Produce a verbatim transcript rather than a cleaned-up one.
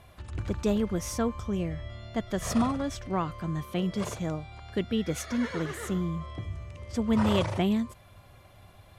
The day was so clear that the smallest rock on the faintest hill could be distinctly seen. So when they advanced,